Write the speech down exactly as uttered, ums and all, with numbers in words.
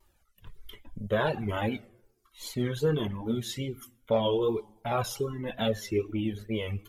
That night, Susan and Lucy follow Aslan as he leaves the inn.